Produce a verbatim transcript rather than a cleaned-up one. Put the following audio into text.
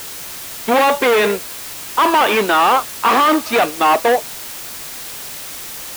ตัวเป็นอามาอินาอาหารเจียมนาโต